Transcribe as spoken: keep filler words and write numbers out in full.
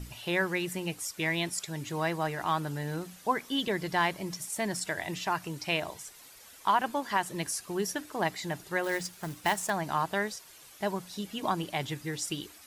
hair-raising experience to enjoy while you're on the move, or eager to dive into sinister and shocking tales, Audible has an exclusive collection of thrillers from best-selling authors that will keep you on the edge of your seat.